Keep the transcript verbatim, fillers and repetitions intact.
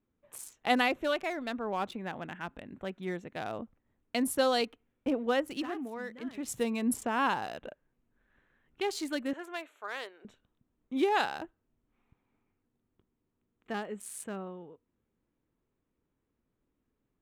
And I feel like I remember watching that when it happened, like years ago. And so like it was even That's more nice. interesting and sad. Yeah, she's like, this is my friend. Yeah. That is so